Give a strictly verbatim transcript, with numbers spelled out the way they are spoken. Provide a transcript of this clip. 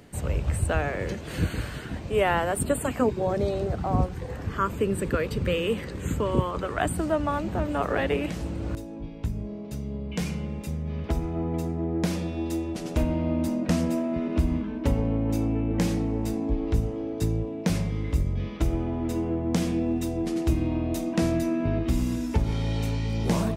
this week. So yeah, that's just like a warning of how things are going to be for the rest of the month. I'm not ready.